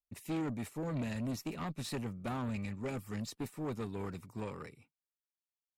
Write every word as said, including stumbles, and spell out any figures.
Fear before men is the opposite of bowing in reverence before the Lord of glory.